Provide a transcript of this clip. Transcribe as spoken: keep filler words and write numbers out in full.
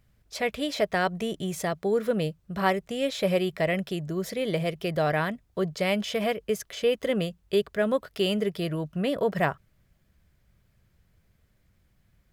छठी शताब्दी ईसा पूर्व में भारतीय शहरीकरण की दूसरी लहर के दौरान उज्जैन शहर इस क्षेत्र में एक प्रमुख केंद्र के रूप में उभरा।